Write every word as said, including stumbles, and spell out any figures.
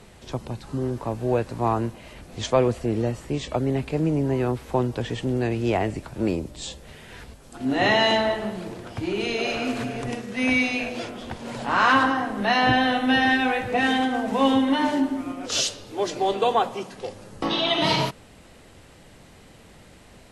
Csapatmunka volt, van, és valószínűleg lesz is, ami nekem mindig nagyon fontos, és mindig nagyon hiányzik, ha nincs. Nem kérdés, I'm an American woman. Most mondom a titkot.